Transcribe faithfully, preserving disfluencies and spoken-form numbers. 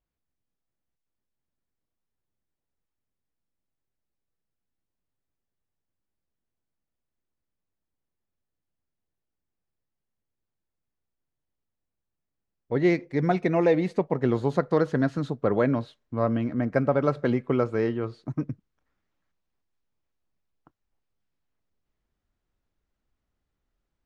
Oye, qué mal que no la he visto porque los dos actores se me hacen súper buenos. No, Me, me encanta ver las películas de ellos.